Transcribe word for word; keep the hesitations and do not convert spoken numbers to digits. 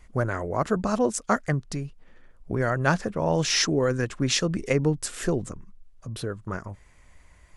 When our water bottles are empty, we are not at all sure that we shall be able to fill them, observed Mao.